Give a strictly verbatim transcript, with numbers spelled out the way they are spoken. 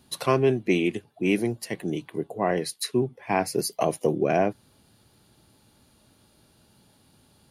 The most common bead weaving technique requires two passes of the weft.